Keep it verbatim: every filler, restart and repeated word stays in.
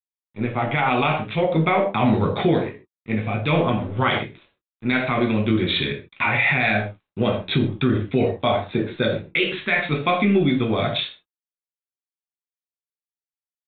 And if I got a lot to talk about, I'm going to record it. And if I don't, I'm going to write it. And that's how we're going to do this shit. I have one, two, three, four, five, six, seven, eight stacks of fucking movies to watch.